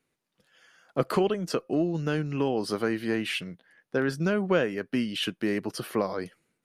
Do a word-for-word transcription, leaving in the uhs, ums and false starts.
According to all known laws of aviation, there is no way a bee should be able to fly.